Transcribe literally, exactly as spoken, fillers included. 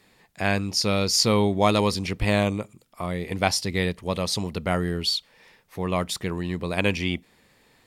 And uh, so while I was in Japan, I investigated what are some of the barriers for large-scale renewable energy.